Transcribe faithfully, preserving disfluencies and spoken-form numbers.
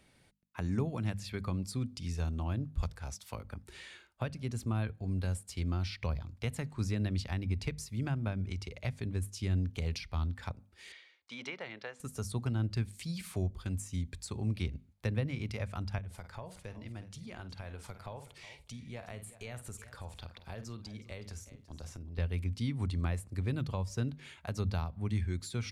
Hallo und herzlich willkommen zu dieser neuen Podcast-Folge. Heute geht es mal um das Thema Steuern. Derzeit kursieren nämlich einige Tipps, wie man beim E T F-Investieren Geld sparen kann. Die Idee dahinter ist es, das sogenannte FIFO-Prinzip zu umgehen. Denn wenn ihr E T F-Anteile verkauft, werden immer die Anteile verkauft, die ihr als erstes gekauft habt, also die ältesten. Und das sind in der Regel die, wo die meisten Gewinne drauf sind, also da, wo die höchste